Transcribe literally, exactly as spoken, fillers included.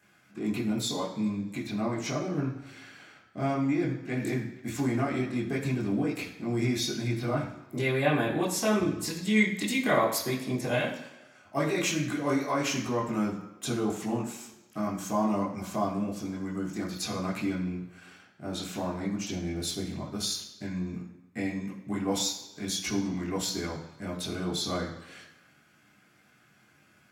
the ink in insight and get to know each other. And um, yeah, and, and before you know it, you're back into the week, and we're here sitting here today. Yeah, we are, mate. What's um? So did you did you grow up speaking today? I actually I, I actually grew up in a Te Reo Fluent um, whānau up in the far north, and then we moved down to Taranaki, and uh, there's a foreign language down there that's speaking like this, and and we lost as children we lost our our Te Reo, so